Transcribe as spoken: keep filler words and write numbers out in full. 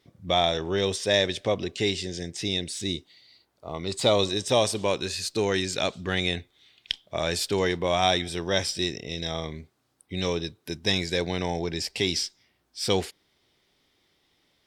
by Real Savage Publications and T M C. Um, it tells it talks about this story's upbringing, uh, his story about how he was arrested, and um, you know the the things that went on with his case. So